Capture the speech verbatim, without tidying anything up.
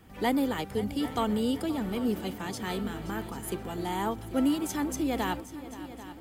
และในหลายพื้นที่ตอนนี้ก็ยังไม่มีไฟฟ้าใช้มามากกว่าสิบวันแล้ววันนี้ดิฉันชยดา